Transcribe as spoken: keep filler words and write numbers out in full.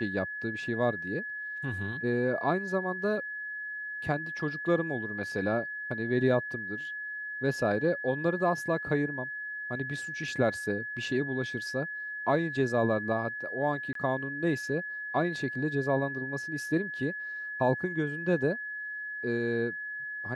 şey yaptığı bir şey var diye. Hı hı. Ee, aynı zamanda kendi çocuklarım olur mesela. Hani veliahtımdır vesaire. Onları da asla kayırmam. Hani bir suç işlerse, bir şeye bulaşırsa aynı cezalarla hatta o anki kanun neyse aynı şekilde cezalandırılmasını isterim ki halkın gözünde de e,